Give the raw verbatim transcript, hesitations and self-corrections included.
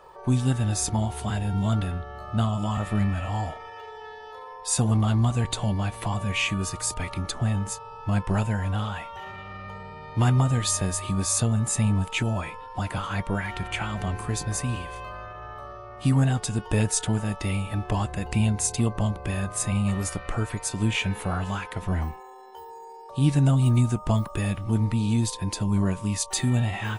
We live in a small flat in London, not a lot of room at all. So when my mother told my father she was expecting twins, my brother and I, my mother says he was so insane with joy, like a hyperactive child on Christmas Eve. He went out to the bed store that day and bought that damned steel bunk bed, saying it was the perfect solution for our lack of room. Even though he knew the bunk bed wouldn't be used until we were at least two and a half